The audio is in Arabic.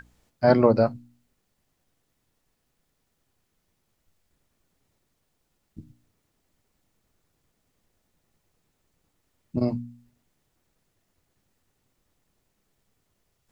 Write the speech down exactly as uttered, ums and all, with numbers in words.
حلو ده. مم.